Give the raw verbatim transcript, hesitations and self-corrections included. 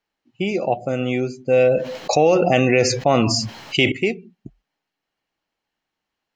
He often used the call and response "Hip hip?".